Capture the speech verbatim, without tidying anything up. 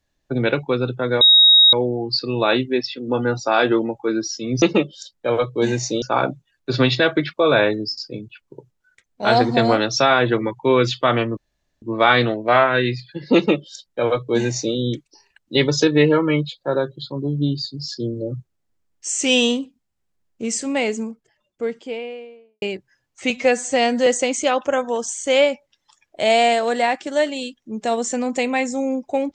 A primeira coisa era pegar o celular e ver se tinha alguma mensagem, alguma coisa assim, aquela coisa assim, sabe? Principalmente na época de colégio, assim, tipo, ah, será que tem alguma Aham. mensagem, alguma coisa, tipo, ah, meu amigo vai, não vai, aquela coisa assim. E aí você vê realmente, cara, a questão do vício, sim, né? Sim, isso mesmo. Porque fica sendo essencial para você é olhar aquilo ali. Então você não tem mais um